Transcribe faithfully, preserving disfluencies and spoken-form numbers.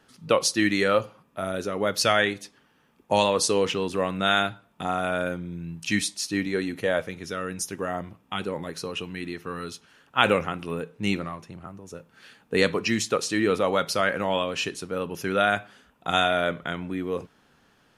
dot studio uh, is our website. All our socials are on there. Um, Juiced Studio U K, I think, is our Instagram. I don't like social media for us. I don't handle it. Neither our team handles it. But yeah, but Juiced dot studio is our website, and all our shit's available through there. Um, and we will